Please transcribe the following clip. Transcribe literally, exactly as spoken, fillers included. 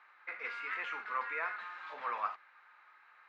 exige su propia homologación.